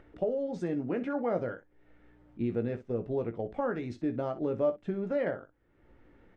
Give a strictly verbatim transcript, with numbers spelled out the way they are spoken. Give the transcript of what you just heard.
polls in winter weather, even if the political parties did not live up to their